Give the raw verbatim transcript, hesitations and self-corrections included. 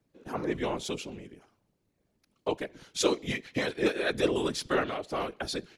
How many of you are on social media? Okay, so you, here, I did a little experiment. I was talking, I said,